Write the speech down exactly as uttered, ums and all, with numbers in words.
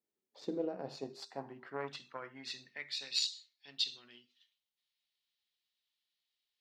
Similar acids can be created by using excess antimony.